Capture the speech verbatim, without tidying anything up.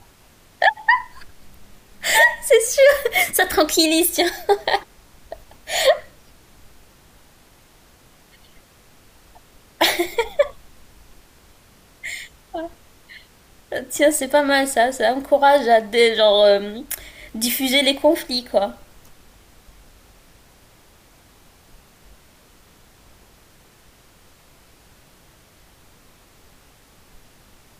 C'est sûr, ça tranquillise, tiens. Tiens, c'est pas mal ça, ça encourage à des, genre, euh, diffuser les conflits, quoi.